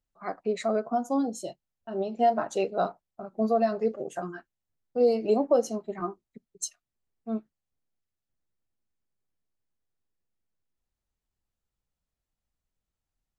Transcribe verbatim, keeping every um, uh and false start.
的话可以稍微宽松一些，那明天把这个呃工作量给补上来，所以灵活性非常非常强。嗯